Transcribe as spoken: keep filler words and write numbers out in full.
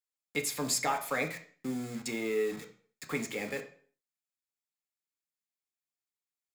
It's from Scott Frank, who did The Queen's Gambit.